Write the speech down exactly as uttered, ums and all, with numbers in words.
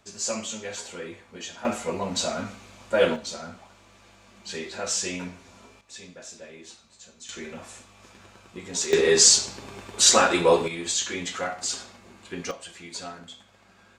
The Samsung S three, which I've had for a long time, very long time. See, it has seen seen better days. To turn the screen off, you can see it is slightly well used. Screen's cracked. It's been dropped a few times.